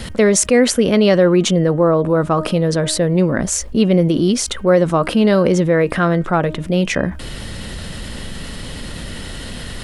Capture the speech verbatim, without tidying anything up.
There is scarcely any other region in the world where volcanoes are so numerous, even in the East, where the volcano is a very common product of nature.